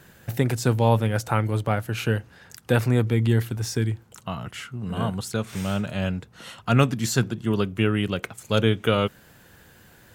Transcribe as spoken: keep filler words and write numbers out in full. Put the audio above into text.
I think it's evolving as time goes by for sure. Definitely a big year for the city. Ah, true. No, yeah. Most definitely, man. And I know that you said that you were like very like athletic. Uh,